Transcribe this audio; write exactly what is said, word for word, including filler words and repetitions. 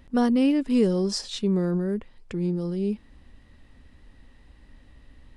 "My native hills," she murmured dreamily.